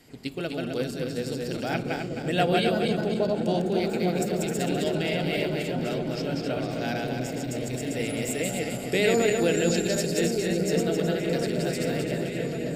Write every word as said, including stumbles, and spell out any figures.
cutícula, como puedes, puedes observar. Me la voy a llevar poco a poco, ya que con este no me, me he acostumbrado mucho a trabajar a C S S, pero recuerden que si ustedes quieren hacer una buena aplicación nacional